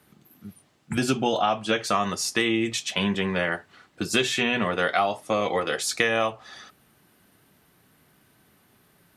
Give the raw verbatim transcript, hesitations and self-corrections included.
visible objects on the stage, changing their position or their alpha or their scale.